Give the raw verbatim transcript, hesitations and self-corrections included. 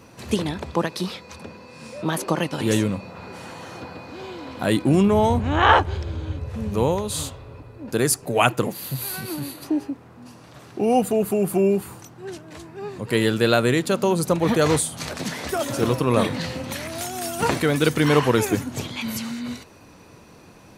Tina, por aquí. Más corredores. Y hay uno. Hay uno, dos, tres, cuatro. Uf, uf, uf, uf. Ok, el de la derecha todos están volteados hacia el otro lado. Hay que vendré primero por este.